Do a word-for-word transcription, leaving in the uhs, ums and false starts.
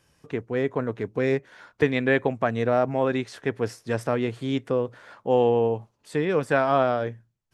que puede, con lo que puede, teniendo de compañero a Modric, que pues ya está viejito, o sí, o sea, ay,